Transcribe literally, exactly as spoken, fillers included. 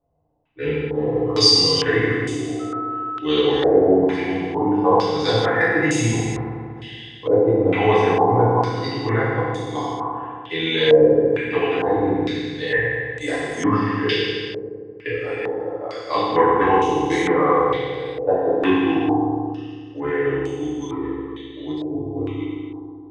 لأنه قسم شريف وحقوقه في كل شرف بالذات فالحته دي فيه، ولكن هو زي ما بقول لك الحته دي كلها في اوقات العصر. انت متخيل ان يعني جيوش اكبر دول اوروبيه اتحدت ضده و- و- و-